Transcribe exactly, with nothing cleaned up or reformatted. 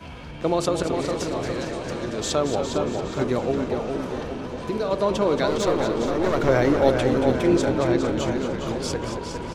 咁我首飾冇手錶叫做雙黃，佢叫 O 嘅 O。點解我當初會揀雙黃咧？因為佢喺樂團，我經常都係一個主角角色。